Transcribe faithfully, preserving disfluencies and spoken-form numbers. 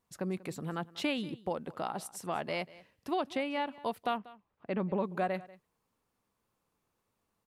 Ganska mycket sådana här tjej-podcasts var det. Två tjejer, ofta är de bloggare.